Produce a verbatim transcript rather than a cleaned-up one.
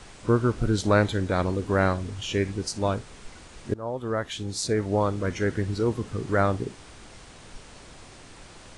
Burger put his lantern down on the ground and shaded its light, in all directions save one by draping his overcoat round it.